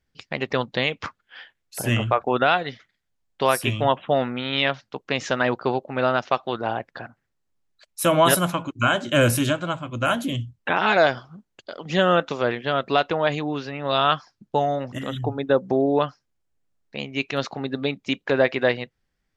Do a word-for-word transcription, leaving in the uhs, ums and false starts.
ainda tem um tempo para ir pra Sim, faculdade. Tô aqui com sim. uma fominha, tô pensando aí o que eu vou comer lá na faculdade, cara. Você Já- almoça na faculdade? É, você janta na faculdade? Cara, janto, velho, janto. Lá tem um RUzinho lá, bom, tem umas É. comidas boas. Tem dia que tem umas comidas bem típicas daqui da gente.